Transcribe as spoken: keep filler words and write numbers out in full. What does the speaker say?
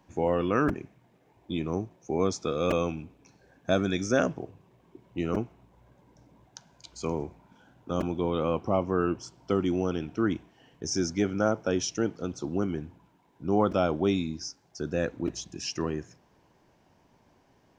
for our learning, you know, for us to um, have an example, you know. So now I'm going to go to uh, Proverbs thirty-one and three. It says, give not thy strength unto women, nor thy ways to that which destroyeth.